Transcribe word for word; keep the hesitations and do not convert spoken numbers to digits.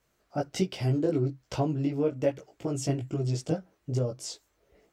A thick handle with thumb lever that opens and closes the jaws.